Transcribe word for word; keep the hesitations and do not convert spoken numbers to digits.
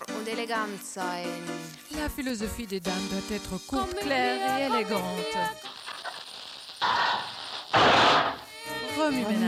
und elegant sein. La philosophie des dames doit être courte, claire et élégante. Remue-ménage.